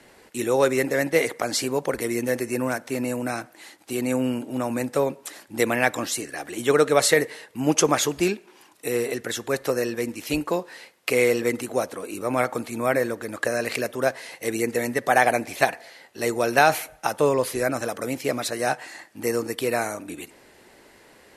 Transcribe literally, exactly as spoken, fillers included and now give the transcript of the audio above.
Y luego, evidentemente, expansivo, porque evidentemente tiene una tiene una tiene un, un aumento de manera considerable. Y yo creo que va a ser mucho más útil eh, el presupuesto del veinticinco que el veinticuatro. Y vamos a continuar en lo que nos queda de legislatura, evidentemente, para garantizar la igualdad a todos los ciudadanos de la provincia, más allá de donde quieran vivir.